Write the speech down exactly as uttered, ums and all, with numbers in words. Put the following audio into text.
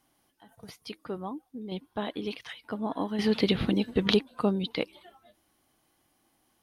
Acoustiquement, mais pas électriquement au réseau téléphonique public commuté.